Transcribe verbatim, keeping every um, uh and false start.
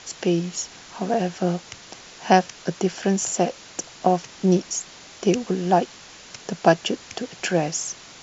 space, however, have a different set of needs they would like the budget to address.